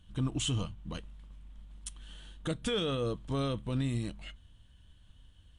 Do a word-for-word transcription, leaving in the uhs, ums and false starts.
kena usaha. Baik. Kata apa, apa ni